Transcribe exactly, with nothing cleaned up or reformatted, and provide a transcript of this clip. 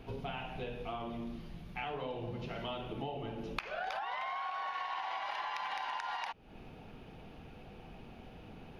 The fact that um, Arrow, which I'm on at the moment,